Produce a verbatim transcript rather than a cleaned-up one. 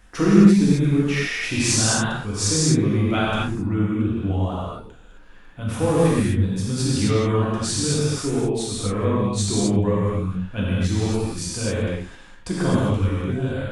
Trees beneath which she sat were singularly bad, rude, and wild, and for a few minutes Missus Yeoman had to smith thoughts of her own storm-broken and exhausted state to contemplate there.